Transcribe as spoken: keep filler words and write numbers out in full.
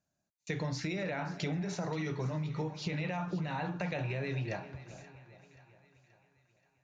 Se considera que un desarrollo económico genera una alta calidad de vida.